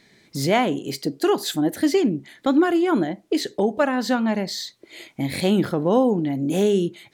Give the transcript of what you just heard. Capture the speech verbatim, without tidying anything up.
Zij is de trots van het gezin, want Marianne is operazangeres. En geen gewone, nee,